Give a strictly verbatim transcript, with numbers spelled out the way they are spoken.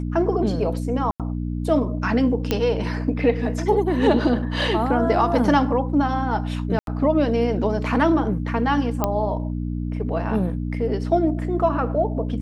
한국 음식이 음. 없으면 좀 안 행복해. 그래가지고 아. 그런데 아 베트남 그렇구나. 야, 그러면은 너는 다낭만 음. 다낭에서 그 뭐야 음. 그 손 큰 거 하고 뭐